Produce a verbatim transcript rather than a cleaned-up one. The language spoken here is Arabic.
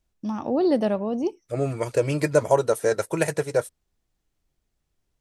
معقول لدرجة دي؟ هم مهتمين جدا بحوار الدفايات ده، في كل حته في دفا.